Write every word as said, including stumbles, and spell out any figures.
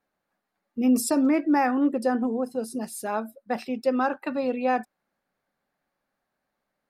Ni'n symud mewn gyda nhw wythnos nesaf, felly dyma'r cyfeiriad.